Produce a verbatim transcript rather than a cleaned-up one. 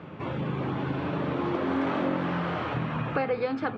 Pwede yung chat